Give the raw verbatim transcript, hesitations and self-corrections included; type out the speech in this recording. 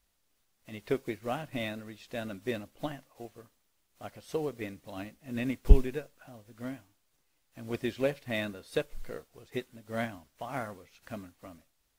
And he took his right hand and reached down and bent a plant over like a soybean plant, and then he pulled it up out of the ground. And with his left hand, the sepulcher was hitting the ground. Fire was coming from it.